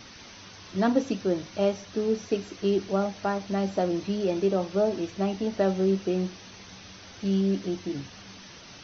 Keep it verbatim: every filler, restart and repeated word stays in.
Number sequence S two six eight one five nine seven G and date of birth is nineteen February twenty eighteen.